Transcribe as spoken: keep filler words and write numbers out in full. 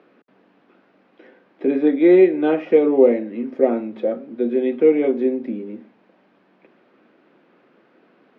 Trezeguet nasce a Rouen, in Francia, da genitori argentini.